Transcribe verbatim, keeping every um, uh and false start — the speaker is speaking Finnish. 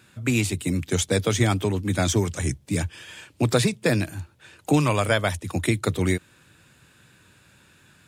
biisikin, josta ei tosiaan tullut mitään suurta hittiä. Mutta sitten kunnolla rävähti, kun Kikka tuli